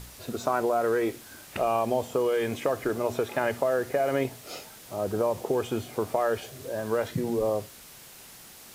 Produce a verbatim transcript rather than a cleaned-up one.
Assigned Ladder eight. Uh, I'm also an instructor at Middlesex County Fire Academy. Uh, develop courses for fire and rescue uh,